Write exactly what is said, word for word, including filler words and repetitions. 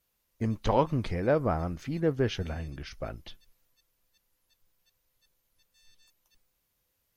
Im Trockenkeller waren viele Wäscheleinen gespannt.